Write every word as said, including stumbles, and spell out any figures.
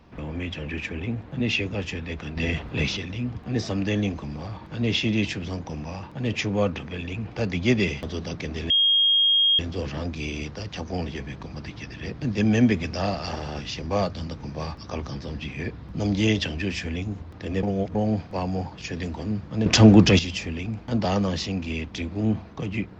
오메장 조출링 아니 시가초데 근데 레실링 아니 삼델링 거마 아니 시리 춥상 거마 아니 추바 더벨링 다 되게데 저다 근데 저 랑기 다 작공을 접해 거마 되게데 근데 멤버게다 심바 단다 거마 아갈 간sam지 남제 장조 출링 근데 롱 바모 출링 건 아니 청구 자시 출링 안다나 신기 지공 거지